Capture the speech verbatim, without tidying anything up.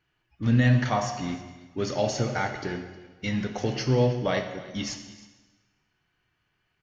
Mnenkoski was also active in the cultural life of East.